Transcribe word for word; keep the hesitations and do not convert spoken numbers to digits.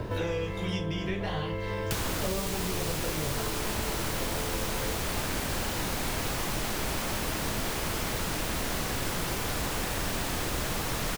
เออกูยินดีด้วยนะเออมันดูมันเป็นยังไง